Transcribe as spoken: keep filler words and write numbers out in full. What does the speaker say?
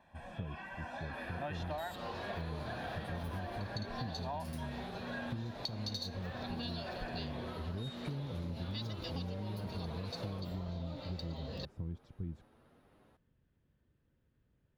No start. No. São estes países